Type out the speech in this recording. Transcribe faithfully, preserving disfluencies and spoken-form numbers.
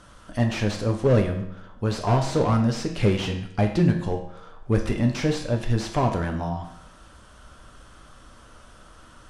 interest of William was also on this occasion identical with the interest of his father-in-law.